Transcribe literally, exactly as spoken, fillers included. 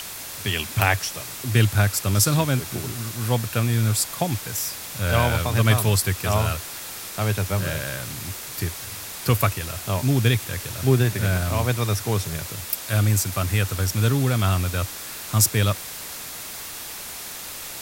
Bill Paxton. Bill Paxton. Men sen har vi en Robert Downey juniors kompis. Ja, vad fan de är han? Två stycken ja. Så här. Jag vet inte vem det är. Eh, typ tuffa killar. Ja. Moderiktiga killar. Moderiktiga killar. Eh, jag vet inte vad den skådespelaren heter. Jag minns inte vad han heter faktiskt. Men det roliga med han är det att han spelar